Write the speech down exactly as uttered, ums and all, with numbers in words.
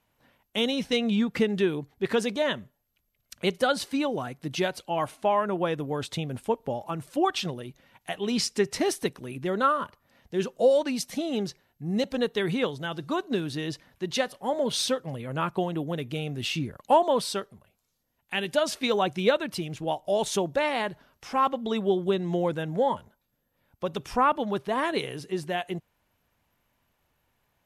Anything you can do, because again, it does feel like the Jets are far and away the worst team in football. Unfortunately, at least statistically, they're not. There's all these teams nipping at their heels. Now, the good news is the Jets almost certainly are not going to win a game this year. Almost certainly. And it does feel like the other teams, while also bad, probably will win more than one. But the problem with that is, is that in